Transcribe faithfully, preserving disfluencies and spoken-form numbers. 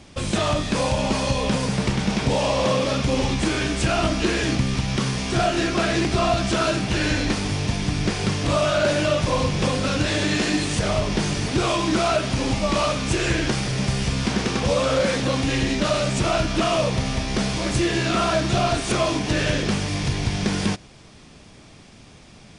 亲爱的兄弟。